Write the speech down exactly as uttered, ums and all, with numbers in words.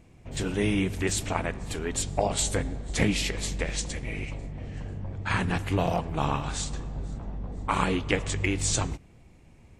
To leave this planet to its ostentatious destiny. And at long last, I get to eat some